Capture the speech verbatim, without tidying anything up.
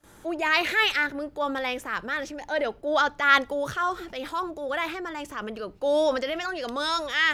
กูย้ายให้อ่ะมึงกลัวแมลงสาบมากเลยใช่ไหมเออเดี๋ยวกูเอาจานกูเข้าไปห้องกูก็ได้ให้แมลงสาบมันอยู่กับกูมันจะได้ไม่ต้องอยู่กับมึงอ่ะ